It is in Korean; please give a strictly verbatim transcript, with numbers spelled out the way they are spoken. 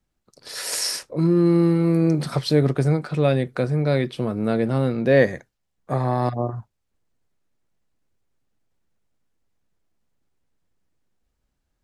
음, 갑자기 그렇게 생각하려니까 생각이 좀 안 나긴 하는데, 아,